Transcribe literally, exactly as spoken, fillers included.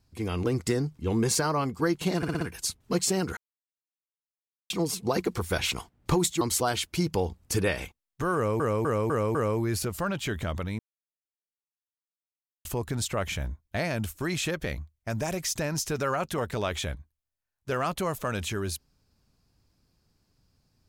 On LinkedIn, you'll miss out on great candidates like Sandra. Like a professional. Post your slash people today. Burrow, Burrow, Burrow, Burrow is a furniture company. Full construction and free shipping, and that extends to their outdoor collection. Their outdoor furniture is